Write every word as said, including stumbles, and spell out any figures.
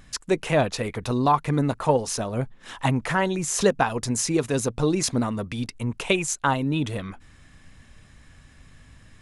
Ask the caretaker to lock him in the coal cellar, and kindly slip out and see if there's a policeman on the beat in case I need him.